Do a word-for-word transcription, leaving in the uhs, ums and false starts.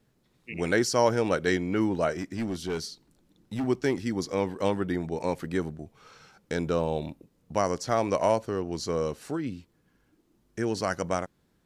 when they saw him, like they knew, like he, he was just, you would think he was un- unredeemable, unforgivable. And um, by the time the author was uh, free, it was like about